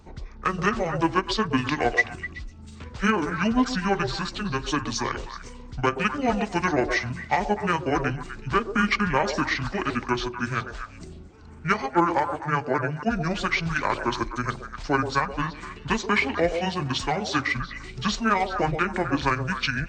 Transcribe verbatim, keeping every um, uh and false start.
and then on the website builder option. Here you will see your existing website design. By clicking on the further option, आप अपने according web page के last section को edit कर सकते हैं। यहाँ पर आप अपने अकॉर्डिंग कोई न्यू सेक्शन भी ऐड कर सकते हैं। For example the special offers and discount section, जिसमें आप कंटेंट और डिजाइन भी चेंज